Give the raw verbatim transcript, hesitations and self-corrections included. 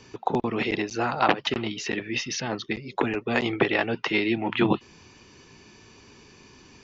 korohereza abakeneye iyi serivisi isanzwe ikorerwa imbere ya noteri mu by'ubutane